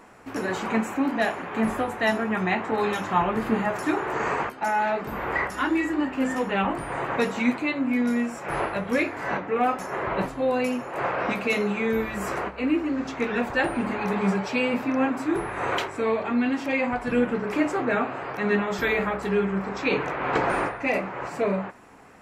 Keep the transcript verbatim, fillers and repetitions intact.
So that you can still that can still stand on your mat or on your towel if you have to. Uh, I'm using a Kesseldell, but you can use a brick, a block, a toy. You can use anything that you can lift up. You can even use a chair if you want to. So I'm going to show you how to do it with the Kesseldell, and then I'll show you how to do it with the chair. Okay, so